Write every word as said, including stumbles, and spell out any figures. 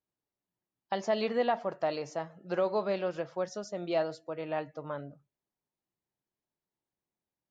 Al salir de la fortaleza, Drogo ve los refuerzos enviados por el Alto Mando.